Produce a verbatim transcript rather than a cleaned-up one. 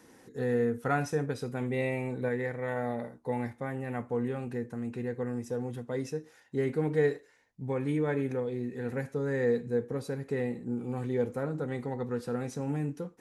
Eh, Francia empezó también la guerra con España, Napoleón, que también quería colonizar muchos países, y ahí como que Bolívar y, lo- y el resto de, de próceres que nos libertaron también como que aprovecharon ese momento